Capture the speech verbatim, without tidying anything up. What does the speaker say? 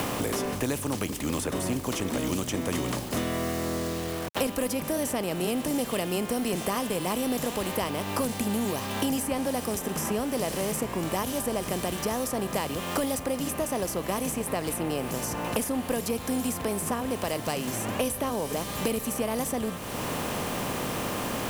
Teléfono veintiuno cero cinco, ochenta y uno ochenta y uno. El proyecto de saneamiento y mejoramiento ambiental del área metropolitana continúa, iniciando la construcción de las redes secundarias del alcantarillado sanitario con las previstas a los hogares y establecimientos. Es un proyecto indispensable para el país. Esta obra beneficiará la salud